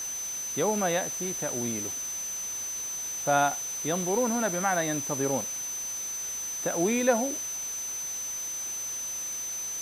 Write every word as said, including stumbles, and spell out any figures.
يوم يأتي تأويله. فينظرون هنا بمعنى ينتظرون تأويله،